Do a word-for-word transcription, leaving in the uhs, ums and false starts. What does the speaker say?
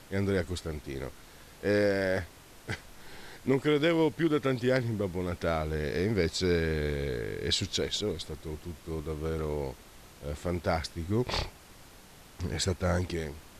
e Andrea Costantino. Eh, non credevo più da tanti anni in Babbo Natale e invece è successo, è stato tutto davvero eh, fantastico. È stata anche